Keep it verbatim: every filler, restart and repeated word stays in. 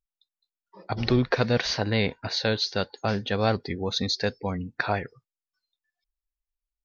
Abdul Qader Saleh asserts that al-Jabarti was instead born in Cairo.